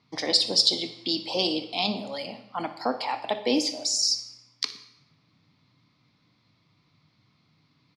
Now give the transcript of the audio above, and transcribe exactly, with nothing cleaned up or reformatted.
Interest was to be paid annually on a per capita basis.